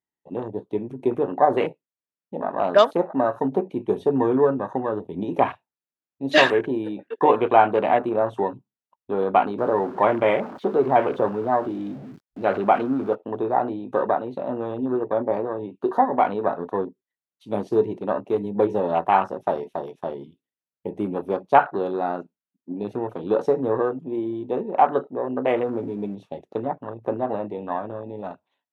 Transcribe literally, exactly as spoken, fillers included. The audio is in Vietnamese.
Nên là việc kiếm kiếm việc cũng quá dễ. Nhưng bạn bảo Đúng. sếp mà không thích thì tuyển sếp mới luôn và không bao giờ phải nghĩ cả. Nhưng sau đấy thì cơ hội việc làm từ đại i tê đang xuống. Rồi bạn ấy bắt đầu có em bé. Trước đây thì hai vợ chồng với nhau thì giả sử bạn ấy nghỉ việc một thời gian thì vợ bạn ấy sẽ như bây giờ có em bé rồi thì tự khắc của bạn ấy bảo thôi. Ngày xưa thì thế nọ kia nhưng bây giờ là tao sẽ phải phải phải phải tìm được việc chắc rồi là nói chung là phải lựa sếp nhiều hơn vì đấy áp lực nó nó đè lên mình mình mình phải cân nhắc nó cân nhắc lên tiếng nói thôi nên là